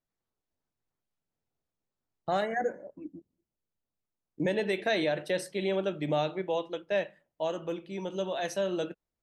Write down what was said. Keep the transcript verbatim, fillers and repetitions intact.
हाँ यार, मैंने देखा है यार, चेस के लिए मतलब दिमाग भी बहुत लगता है। और बल्कि मतलब ऐसा लगता